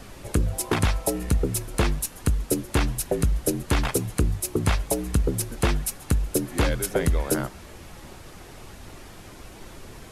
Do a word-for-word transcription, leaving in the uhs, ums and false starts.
Yeah, this ain't gonna happen.